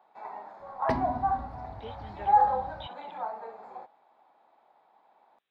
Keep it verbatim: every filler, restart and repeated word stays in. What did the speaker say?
Песня дорогому учителю.